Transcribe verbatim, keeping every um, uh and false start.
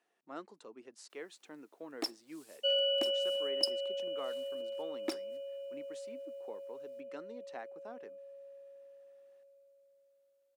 My Uncle Toby had scarce turned the corner of his yew hedge, which separated his kitchen garden from his bowling green, when he perceived the corporal had begun the attack without him.